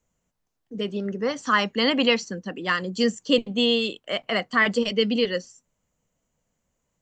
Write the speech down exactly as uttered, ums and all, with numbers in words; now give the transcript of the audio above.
dediğim gibi sahiplenebilirsin tabii. Yani cins kedi e, evet tercih edebiliriz.